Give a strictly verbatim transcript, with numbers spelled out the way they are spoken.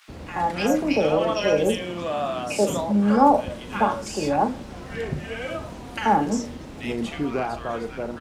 Uh, moving ball is it's not that clear, and into that, I would